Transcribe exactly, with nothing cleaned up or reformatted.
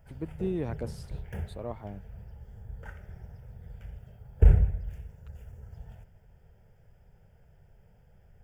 البيت دي هكسل بصراحة يعني.